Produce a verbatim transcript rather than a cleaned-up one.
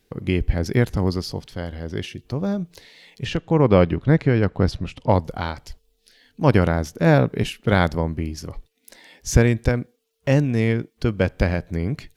a géphez ért, ahhoz a szoftverhez, és így tovább, és akkor odaadjuk neki, hogy akkor ezt most add át. Magyarázd el, és rád van bízva. Szerintem ennél többet tehetnénk,